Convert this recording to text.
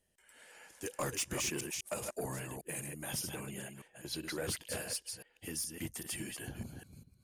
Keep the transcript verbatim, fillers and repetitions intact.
The Archbishop of Oran and Macedonia is addressed as His Beatitude.